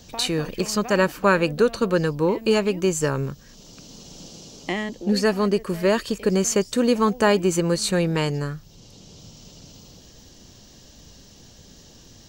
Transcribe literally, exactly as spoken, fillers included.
Ils sont à la fois avec d'autres bonobos et avec des hommes. Nous avons découvert qu'ils connaissaient tout l'éventail des émotions humaines.